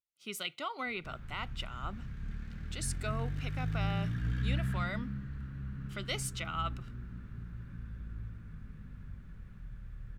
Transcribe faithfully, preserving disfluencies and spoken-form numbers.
he's like, don't worry about that job. Just go pick up a uniform for this job.